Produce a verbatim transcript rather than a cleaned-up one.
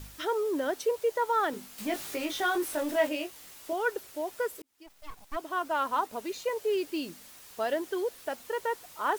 अहं न चिन्तितवान् यत् तेषां सङ्ग्रहे फोर्ड् फोकस् इत्यस्य भागाः भविष्यन्ति इति, परन्तु तत्र तत् आसीत्।